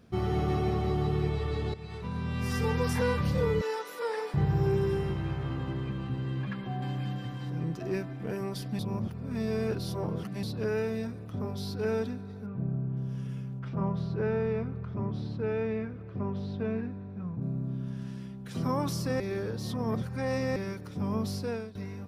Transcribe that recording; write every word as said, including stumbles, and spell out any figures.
It brings me so clear, so closer, yeah, closer to you. Closer, yeah, closer, yeah, closer to you. Closer, yeah, so clear, closer to you.